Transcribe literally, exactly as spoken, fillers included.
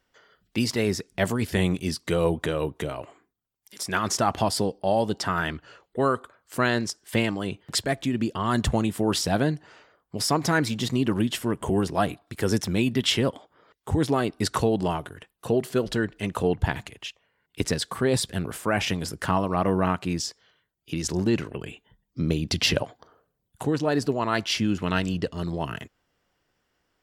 These days, everything is go, go, go. It's nonstop hustle all the time. Work, friends, family expect you to be on twenty-four seven. Well, sometimes you just need to reach for a Coors Light because it's made to chill. Coors Light is cold lagered, cold filtered, and cold packaged. It's as crisp and refreshing as the Colorado Rockies. It is literally made to chill. Coors Light is the one I choose when I need to unwind.